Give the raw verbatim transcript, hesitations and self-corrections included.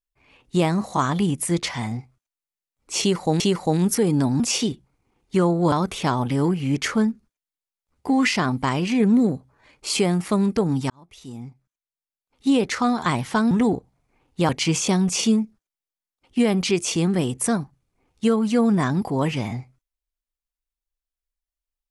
言华丽姿陈。七红七红最浓气，幽窈窕流于春。孤赏白日暮，宣风动摇频。夜窗矮芳露，遥知相亲。愿至秦尾赠，悠悠南国人。